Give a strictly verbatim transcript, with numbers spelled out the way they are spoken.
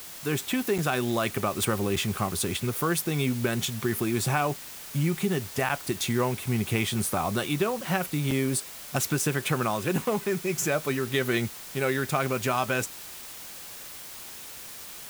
there's two things I like about this Revelation conversation. The first thing you mentioned briefly is how you can adapt it to your own communication style. That you don't have to use a specific terminology. I know in the example you're giving, you know, you're talking about job as